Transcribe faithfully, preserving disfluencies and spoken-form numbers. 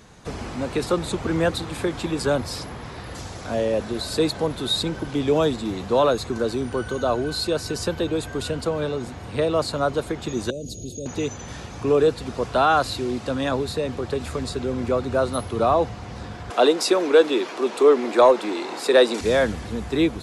Na questão do suprimento de fertilizantes, é, dos seis vírgula cinco bilhões de dólares que o Brasil importou da Rússia, sessenta e dois por cento são relacionados a fertilizantes, principalmente cloreto de potássio, e também a Rússia é importante fornecedor mundial de gás natural, além de ser um grande produtor mundial de cereais de inverno, trigo.